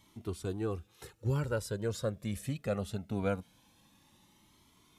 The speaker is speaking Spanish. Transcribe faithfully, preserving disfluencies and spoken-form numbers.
Tu Señor. Guarda, Señor, santifícanos en tu verdad.